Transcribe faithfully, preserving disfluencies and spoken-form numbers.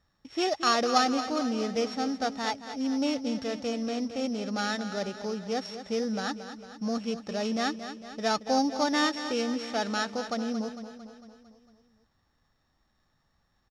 निखिल आडवाणीको निर्देशन तथा इम्मे इन्टरटेनमेन्टले निर्माण गरेको यस फिल्ममा मोहित रैना र कोङ्कना सेन शर्माको पनि मुख्य